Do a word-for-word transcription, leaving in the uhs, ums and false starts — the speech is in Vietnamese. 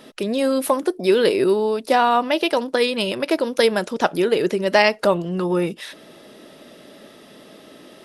kiểu như phân tích dữ liệu cho mấy cái công ty này, mấy cái công ty mà thu thập dữ liệu thì người ta cần người